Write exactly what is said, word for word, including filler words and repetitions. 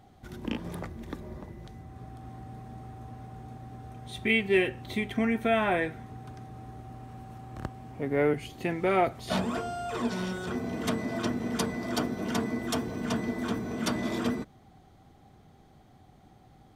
Speed's at two twenty-five. There goes ten bucks.